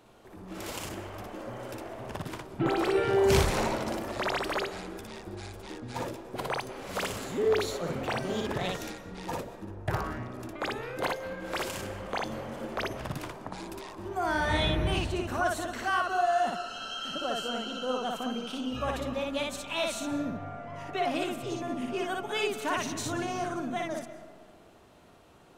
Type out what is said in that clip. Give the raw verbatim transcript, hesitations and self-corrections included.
Nein, nicht die große Krabbe! Was sollen die Bürger von Bikini Bottom denn jetzt essen? Wer hilft ihnen, ihre Brieftaschen zu leeren, wenn es...